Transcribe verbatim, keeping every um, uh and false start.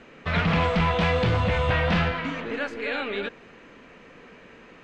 Y verás que a mí